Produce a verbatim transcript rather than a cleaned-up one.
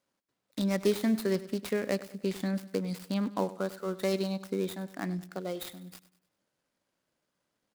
In addition to the featured exhibitions, the museum offers rotating exhibitions and installations.